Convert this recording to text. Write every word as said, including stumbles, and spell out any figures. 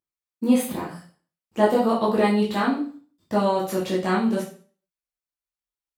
nie strach. Dlatego ograniczam to, co czytam, do